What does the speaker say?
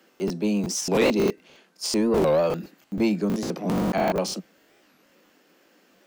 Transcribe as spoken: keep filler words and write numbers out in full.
is being slated to uh, be going to disappoint at WrestleMania.